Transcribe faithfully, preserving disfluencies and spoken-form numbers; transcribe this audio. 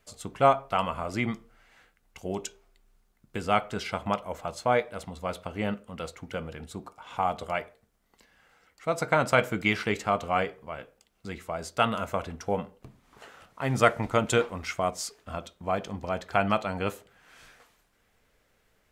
zu klar, Dame H sieben, droht besagtes Schachmatt auf H zwei, das muss Weiß parieren und das tut er mit dem Zug H drei. Schwarz hat keine Zeit für G schlicht H drei, weil sich Weiß dann einfach den Turm einsacken könnte und Schwarz hat weit und breit keinen Mattangriff.